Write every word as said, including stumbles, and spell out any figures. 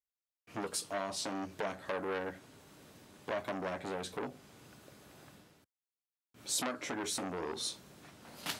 Looks awesome. Black hardware. Black on black is always cool. Smart trigger symbols.